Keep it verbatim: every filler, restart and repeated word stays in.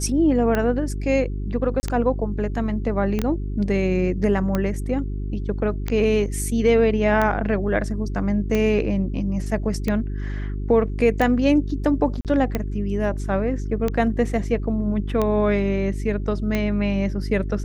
Sí, la verdad es que yo creo que es algo completamente válido de, de la molestia y yo creo que sí debería regularse justamente en, en esa cuestión porque también quita un poquito la creatividad, ¿sabes? Yo creo que antes se hacía como mucho eh, ciertos memes o ciertos